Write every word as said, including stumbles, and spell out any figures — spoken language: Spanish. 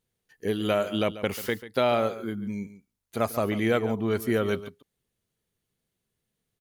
la, la perfecta trazabilidad, como tú decías, de